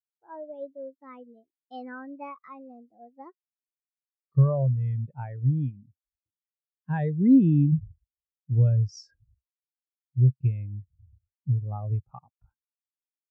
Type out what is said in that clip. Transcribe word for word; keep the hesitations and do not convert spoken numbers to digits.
Barbados Island, and on that island was a girl named Irene. Irene was licking a lollipop.